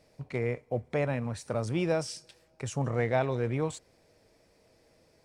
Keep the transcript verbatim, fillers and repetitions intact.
que opera en nuestras vidas, que es un regalo de Dios.